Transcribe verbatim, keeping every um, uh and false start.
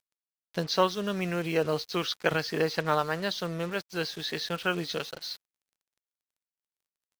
Tan sols una minoria dels turcs que resideixen a Alemanya són membres d'associacions religioses.